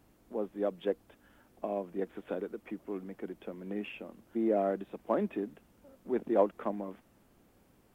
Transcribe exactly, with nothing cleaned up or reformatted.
was the object of the exercise, that the people make a determination. We are disappointed with the outcome of